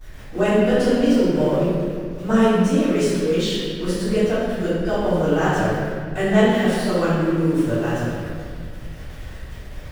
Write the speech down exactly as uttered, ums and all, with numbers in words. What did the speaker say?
When but a little boy, my dearest wish was to get up to the top of the ladder and then have someone remove the ladder.